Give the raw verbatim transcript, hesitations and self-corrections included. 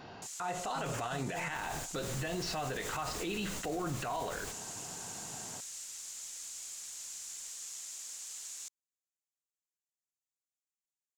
I thought of buying the hat, but then saw that it cost eighty-four dollars.